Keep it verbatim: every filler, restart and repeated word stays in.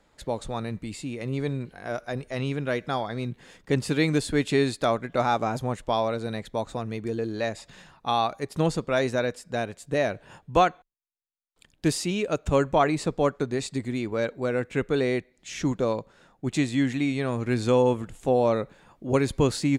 Xbox One and P C, and even uh, and, and even right now, I mean, considering the Switch is touted to have as much power as an Xbox One, maybe a little less, uh, it's no surprise that it's that it's there. But to see a third-party support to this degree, where where a triple A shooter, which is usually, you know, reserved for what is perceived